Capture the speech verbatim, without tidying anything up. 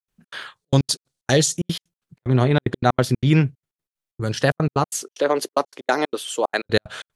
Und als ich, ich kann mich noch erinnern, ich bin damals in Wien über den Stephanplatz, Stephansplatz gegangen, das ist so einer der